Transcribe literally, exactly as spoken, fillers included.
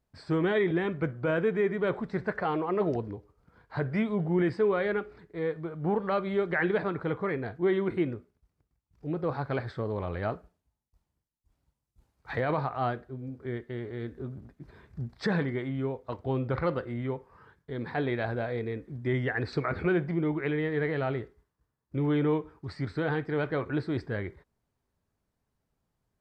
Somaliland badbaadadeedii baa ku jirta kaanu anagu wadno haddii uu guulaysan waayana buur dhaab iyo gacan libax baan kala koraynaa weeye wixiinu ummadda waxa kala xishooda walaalayaal waxyaabaha aad jahliga iyo aqoon darrada iyo maxaa la yiraahdaa ee yani sumcad xumada dib inoogu celinayaan inaga ilaaliya nin weyno wasiir soo ahaan jiray halka wax la soo istaagay